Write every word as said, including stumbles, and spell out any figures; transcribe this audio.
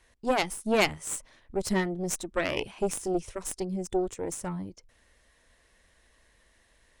"Yes, yes," returned Mister Bray, hastily thrusting his daughter aside.